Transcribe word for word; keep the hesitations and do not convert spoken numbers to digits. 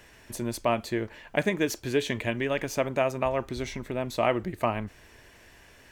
It's in this spot too. I think this position can be like a seven thousand dollars position for them, so I would be fine.